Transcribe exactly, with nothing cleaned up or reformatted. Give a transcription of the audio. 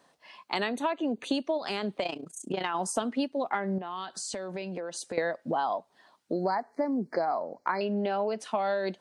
And I'm talking people and things. You know, some people are not serving your spirit well. Let them go. I know it's hard